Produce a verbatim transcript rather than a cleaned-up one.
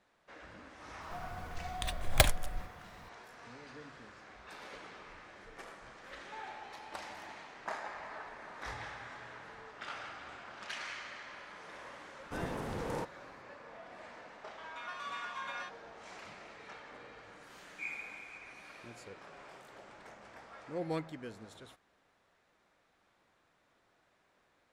That's it. No monkey business, just